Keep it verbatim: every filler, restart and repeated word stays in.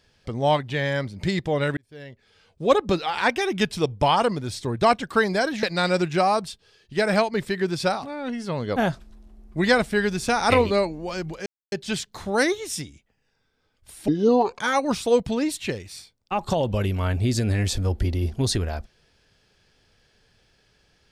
and log jams and people and everything. What a, I got to get to the bottom of this story. Doctor Crane, that is your nine other jobs. You got to help me figure this out. Well, he's only got eh. We got to figure this out. I don't know. It's just crazy. Four-hour slow police chase. I'll call a buddy of mine. He's in the Hendersonville P D. We'll see what happens.